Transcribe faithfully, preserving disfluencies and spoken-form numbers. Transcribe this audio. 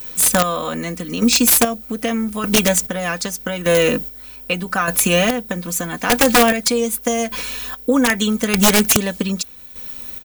să ne întâlnim și să putem vorbi despre acest proiect de educație pentru sănătate, deoarece este una dintre direcțiile principale